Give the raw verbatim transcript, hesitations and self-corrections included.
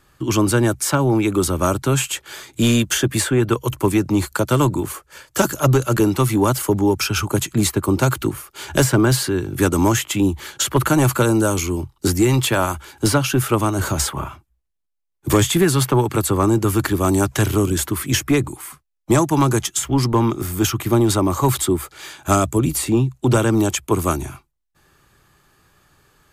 urządzenia całą jego zawartość i przypisuje do odpowiednich katalogów, tak aby agentowi łatwo było przeszukać listę kontaktów, es em esy, wiadomości, spotkania w kalendarzu, zdjęcia, zaszyfrowane hasła. Właściwie został opracowany do wykrywania terrorystów i szpiegów. Miał pomagać służbom w wyszukiwaniu zamachowców, a policji udaremniać porwania.